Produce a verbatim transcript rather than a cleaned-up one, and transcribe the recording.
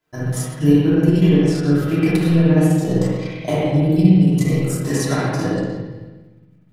Labor leaders were frequently arrested and union meetings disrupted.